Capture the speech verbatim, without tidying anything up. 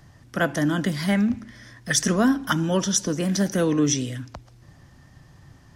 Prop de Nottingham es trobà amb molts estudiants de teologia.